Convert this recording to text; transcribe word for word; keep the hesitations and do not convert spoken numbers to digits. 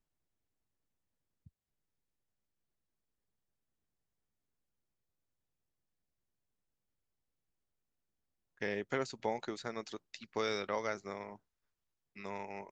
Ok, pero supongo que usan otro tipo de drogas, no, no,